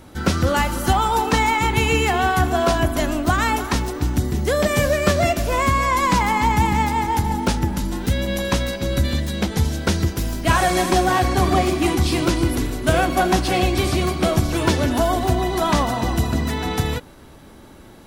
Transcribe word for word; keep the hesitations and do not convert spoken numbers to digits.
Like so many others in life, do they really care? Gotta live your life the way you choose. Learn from the changes you go through and hold on.